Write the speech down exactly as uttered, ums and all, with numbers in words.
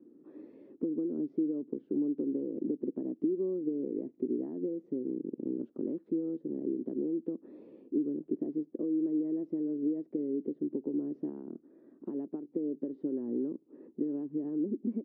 pues bueno, han sido pues un montón de, de preparativos, de, de actividades en, en los colegios, en el ayuntamiento, y bueno, quizás hoy y mañana sean los días que dediques un poco más a, a la parte personal, ¿no? Desgraciadamente